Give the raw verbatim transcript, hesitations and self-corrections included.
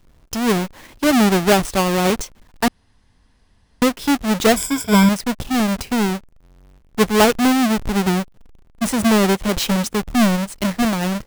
Dear, you'll need a rest, all right. We'll keep you just as long as we can, too. With lightning rapidity, Missus Meredith had changed their plans in her mind.